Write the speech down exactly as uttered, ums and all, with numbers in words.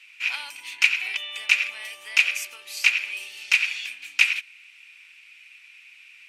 up and put them where they're supposed to be.